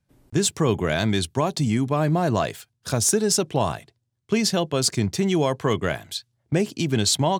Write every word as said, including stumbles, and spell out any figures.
This program is brought to you by My Life, Chassidus Applied. Please help us continue our programs. Make even a small